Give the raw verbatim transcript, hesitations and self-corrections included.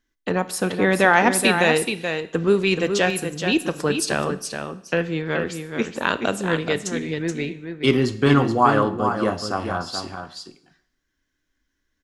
an episode an here or there. I have seen, the, I have seen the the movie The, the Jetsons Meet the Flintstones. I don't know if you've ever seen that. that. That's a pretty good T V movie. It has been a while, but yes, I have seen it.